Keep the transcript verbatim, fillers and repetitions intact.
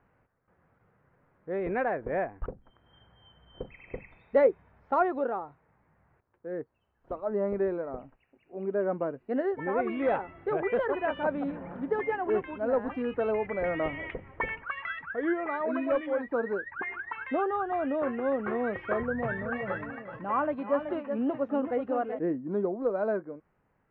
ஏய் என்னடா இது? டேய் சாவி குடுறா. ஏய் சாவி என்கிட்ட இல்லடா, உன்கிட்ட தான் பாரு. என்னது சாவி இல்லையா? டேய் உள்ள இருக்குடா சாவி. இத வச்சு நான் உள்ள போடு. நல்லா புச்சி தலை ஓபன் ஆயிடும்டா. ஐயோ நான் உள்ள போலீஸ் வருது. No no no no no no சொல்லுமா நோ. நாளைக்கு ஜஸ்ட் இன்னும் கொஞ்சம் கைக்கு வரல. ஏய் இன்னும் எவ்வளவு வேலை இருக்கு.